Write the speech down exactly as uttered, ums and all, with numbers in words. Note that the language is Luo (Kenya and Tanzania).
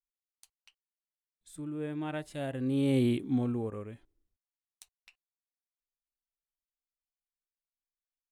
Sulwe marachar nie moluorore